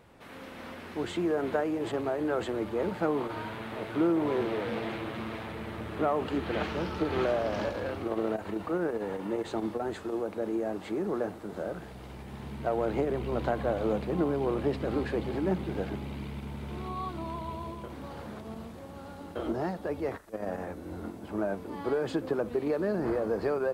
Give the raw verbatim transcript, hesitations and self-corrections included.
Og síðan daginn sem að innrásin er gerð, þá flugum við frá Gibraltar til Norður-Afríku, Maison Blanche flugvallar í Alger og lentum þar. Þá var herinn búinn að taka völlinn og við vorum fyrsta flugsveitin sem lentum þar. Þetta gekk svona brösugt til að byrja með, því að Þjóðverjar